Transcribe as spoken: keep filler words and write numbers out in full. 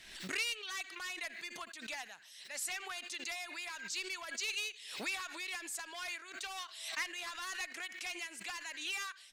Bring like-minded people together. The same way today we have Jimmy Wajigi, we have William Samoei Ruto, and we have other great Kenyans gathered here.